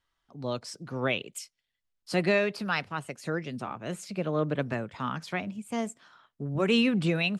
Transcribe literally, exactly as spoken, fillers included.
looks great. So I go to my plastic surgeon's office to get a little bit of Botox, right? And he says, what are you doing